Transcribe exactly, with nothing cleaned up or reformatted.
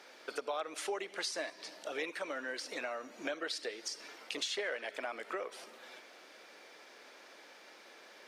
that the bottom forty percent of income earners in our member states can share in economic growth.